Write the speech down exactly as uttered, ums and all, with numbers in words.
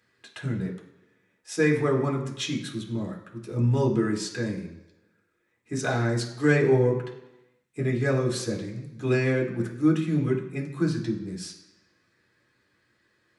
to turnip, save where one of the cheeks was marked with a mulberry stain. His eyes, grey-orbed in a yellow setting, glared with good-humoured inquisitiveness.